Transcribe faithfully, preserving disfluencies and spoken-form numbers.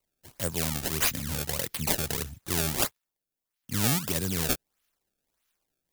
everyone is listening here that I consider girls. You know, when you get into